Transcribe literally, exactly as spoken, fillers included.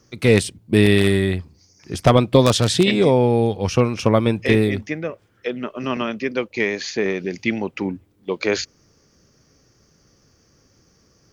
¿Qué es? Eh, ¿Estaban todas así o, o son solamente...? Eh, entiendo, eh, no, no, no, entiendo que es eh, del Team Motul, lo que es